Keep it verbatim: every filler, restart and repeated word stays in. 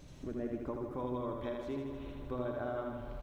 with maybe Coca-Cola or Pepsi, but um,